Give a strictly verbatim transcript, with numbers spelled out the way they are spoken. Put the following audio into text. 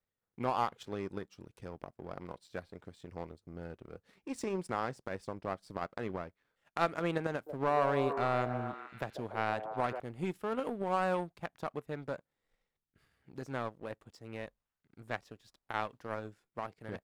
Not actually literally killed, by the way. I'm not suggesting Christian Horner's the murderer. He seems nice based on Drive to Survive. Anyway. Um, I mean, and then at Ferrari, um, Vettel had Raikkonen, who for a little while kept up with him, but there's no other way of putting it. Vettel just outdrove Raikkonen yeah.